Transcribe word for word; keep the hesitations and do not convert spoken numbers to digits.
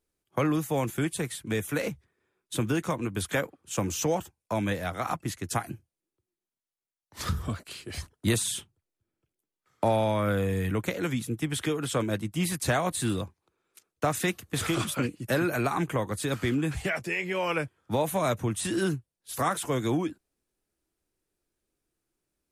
holdt ude foran Føtex med flag, som vedkommende beskrev som sort og med arabiske tegn. Okay. Yes. Og øh, lokalavisen, de beskriver det som, at i disse terrortider, der fik beskrivelsen alle alarmklokker til at bimle. Ja, det gjorde det. Hvorfor er politiet straks rykket ud